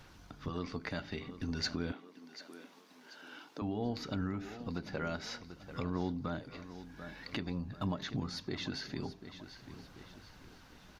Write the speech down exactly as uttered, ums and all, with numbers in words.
for the little cafe in the square. The walls and roof of the terrace are rolled back, giving a much more spacious feel.